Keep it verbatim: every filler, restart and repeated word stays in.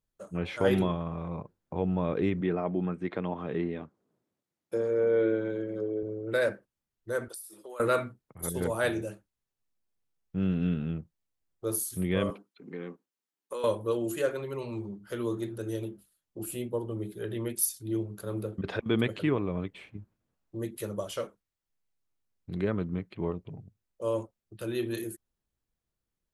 مش هم عادي. هم ايه بيلعبوا مزيكا نوعها ايه يعني؟ آه... راب. راب، بس هو راب صوته عالي ده. امم بس ف جامد جامد. اه وفي اغاني منهم حلوه جدا يعني. وفي برضه ميك- ريميكس ليهم الكلام ده. بتحب بتبقى ميكي حلو. ولا مالكش فيه؟ ميك انا بعشقه. جامد ميكي برضه. اه انت ليه؟